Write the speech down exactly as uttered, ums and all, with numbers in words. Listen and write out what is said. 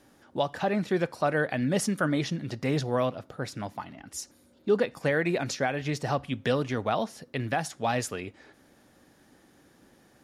while cutting through the clutter and misinformation in today's world of personal finance. You'll get clarity on strategies to help you build your wealth, invest wisely,